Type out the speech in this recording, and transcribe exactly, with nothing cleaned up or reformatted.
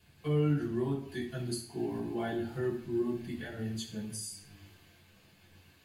Earl wrote the underscore while Herb wrote the arrangements.